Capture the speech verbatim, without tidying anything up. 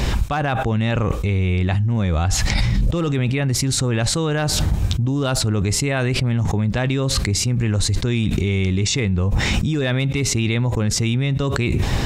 para poner eh, las nuevas. Todo lo que me quieran decir sobre las obras, dudas o lo que sea, déjenme en los comentarios, que siempre los estoy eh, leyendo. Y obviamente seguiremos con el seguimiento, que